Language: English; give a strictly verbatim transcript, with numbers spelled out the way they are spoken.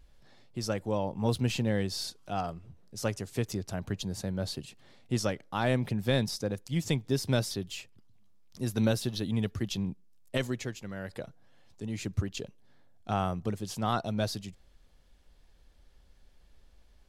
He's like, well, most missionaries, um, it's like their fiftieth time preaching the same message. He's like, I am convinced that if you think this message is the message that you need to preach in every church in America, then you should preach it. Um, but if it's not a message...